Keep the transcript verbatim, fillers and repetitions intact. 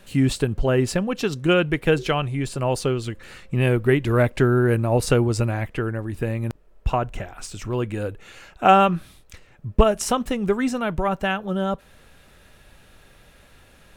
Huston plays him, which is good because John Huston also is a you know great director and also was an actor and everything. And podcast is really good. Um, but something, the reason I brought that one up,